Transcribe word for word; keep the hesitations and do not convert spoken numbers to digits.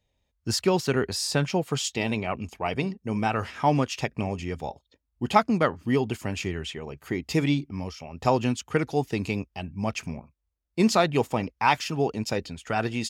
The skills that are essential for standing out and thriving, no matter how much technology evolved. We're talking about real differentiators here, like creativity, emotional intelligence, critical thinking, and much more. Inside, you'll find actionable insights and strategies